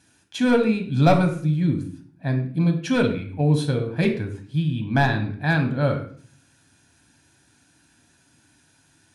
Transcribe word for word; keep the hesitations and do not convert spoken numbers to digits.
Surely loveth the youth, and immaturely also hateth he man and earth.